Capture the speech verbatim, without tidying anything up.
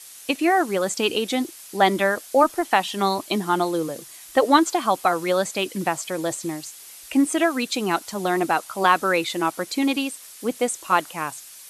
If you're a real estate agent, lender, or professional in Honolulu that wants to help our real estate investor listeners, consider reaching out to learn about collaboration opportunities with this podcast.